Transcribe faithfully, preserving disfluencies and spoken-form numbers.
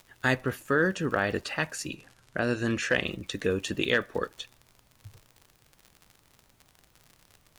I prefer to ride a taxi rather than train to go to the airport.